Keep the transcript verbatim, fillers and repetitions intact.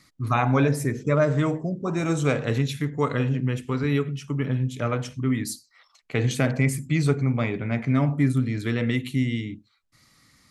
Vai amolecer. Você vai ver o quão poderoso é. A gente ficou, a gente- minha esposa e eu que descobri, a gente, ela descobriu isso. Que a gente tá- tem esse piso aqui no banheiro, né? Que não é um piso liso, ele é meio que